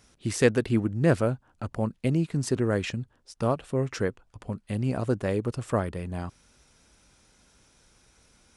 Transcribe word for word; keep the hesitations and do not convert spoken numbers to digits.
He said that he would never, upon any consideration, start for a trip upon any other day but a Friday now.